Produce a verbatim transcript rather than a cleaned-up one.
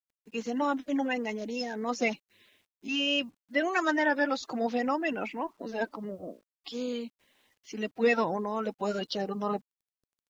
que dice, no, a mí no me engañaría, no sé. Y de una manera verlos como fenómenos, ¿no? O sea, como que si le puedo o no le puedo echar o no le